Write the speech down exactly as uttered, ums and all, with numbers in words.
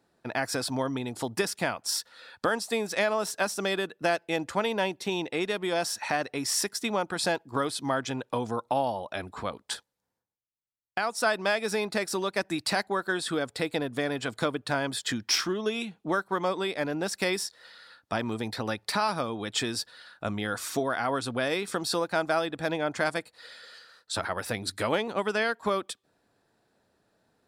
and access more meaningful discounts. Bernstein's analysts estimated that in twenty nineteen, A W S had a sixty-one percent gross margin overall, end quote. Outside Magazine takes a look at the tech workers who have taken advantage of COVID times to truly work remotely, and in this case, by moving to Lake Tahoe, which is a mere four hours away from Silicon Valley, depending on traffic. So how are things going over there? Quote,